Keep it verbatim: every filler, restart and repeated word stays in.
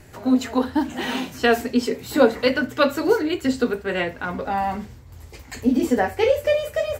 в кучку. Сейчас еще. Все, этот поцелуй, видите, что вытворяет? А, а... Иди сюда. Скорей, скорей, скорей,